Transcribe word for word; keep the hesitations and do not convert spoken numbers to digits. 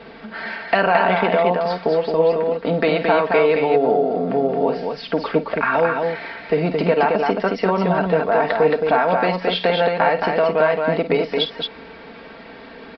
erreichen die Altersvorsorge im B V G, wo, wo ein Stück weit auch der heutigen Lebenssituation, man hat ja eigentlich die Frauen besser stellen, Teilzeitarbeitende besser